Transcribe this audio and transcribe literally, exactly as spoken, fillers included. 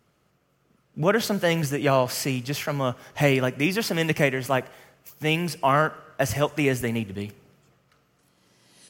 What are some things that y'all see just from a, hey, like these are some indicators like things aren't as healthy as they need to be?